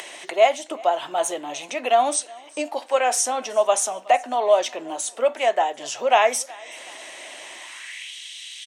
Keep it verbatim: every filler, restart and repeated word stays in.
crédito para armazenagem de grãos, incorporação de inovação tecnológica nas propriedades rurais,